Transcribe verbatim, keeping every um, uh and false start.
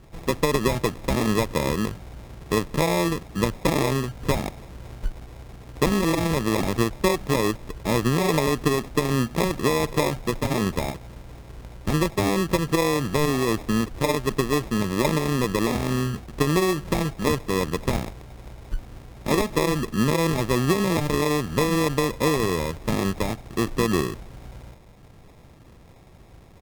ce sont des infections locales called the sand trap. When the land is so close as normally to extend partly across the sand trap, and the sand-controlled variations cause the position of one end of the line to move transversely of the trap. A record known as a unilateral variable area sand trap is produced.